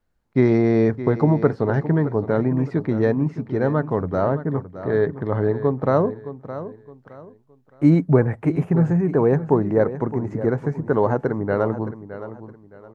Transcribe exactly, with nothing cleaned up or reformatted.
que fue como personajes que me encontré al inicio que ya ni siquiera me acordaba que los, que, que los había encontrado. Y bueno, es que, es que no sé si te voy a spoilear, porque ni siquiera sé si te lo vas a terminar algún.